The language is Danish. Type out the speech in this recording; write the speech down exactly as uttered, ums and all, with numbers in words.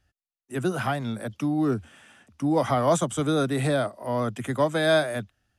Jeg ved, Heinl, at du, du har også observeret det her, og det kan godt være, at